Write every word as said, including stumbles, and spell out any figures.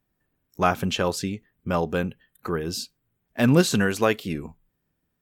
Laugh and Chelsea, Melbourne, Grizz, and listeners like you.